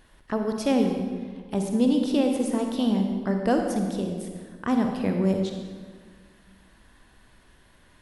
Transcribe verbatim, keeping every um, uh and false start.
I will tell you, as many kids as I can, or goats and kids, I don't care which.